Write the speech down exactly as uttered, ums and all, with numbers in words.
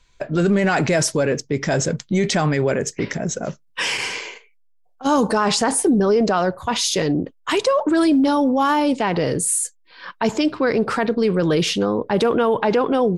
Let me not guess what it's because of. You tell me what it's because of. Oh gosh, that's a million dollar question. I don't really know why that is. I think we're incredibly relational. I don't know. I don't know